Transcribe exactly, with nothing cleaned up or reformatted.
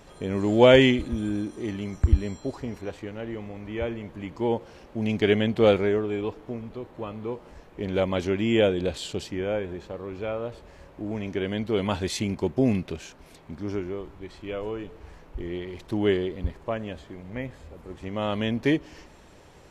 En Uruguay el, el empuje inflacionario mundial implicó un incremento de alrededor de dos puntos, cuando en la mayoría de las sociedades desarrolladas hubo un incremento de más de cinco puntos. Incluso yo decía hoy, eh, estuve en España hace un mes aproximadamente,